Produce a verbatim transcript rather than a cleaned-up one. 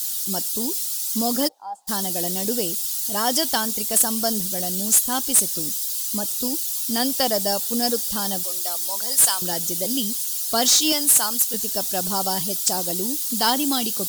ಮತ್ತು ಮೊಘಲ್ ಆಸ್ಥಾನಗಳ ನಡುವೆ ರಾಜತಾಂತ್ರಿಕ ಸಂಬಂಧಗಳನ್ನು ಸ್ಥಾಪಿಸಿತು ಮತ್ತು ನಂತರದ ಪುನರುತ್ಥಾನಗೊಂಡ ಮೊಘಲ್ ಸಾಮ್ರಾಜ್ಯದಲ್ಲಿ ಪರ್ಷಿಯನ್ ಸಾಂಸ್ಕೃತಿಕ ಪ್ರಭಾವ ಹೆಚ್ಚಾಗಲು ದಾರಿ ಮಾಡಿಕೊಟ್ಟಿತು.